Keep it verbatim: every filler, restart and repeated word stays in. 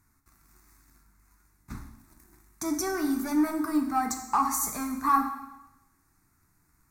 Dydw i ddim yn gwybod os yw pawb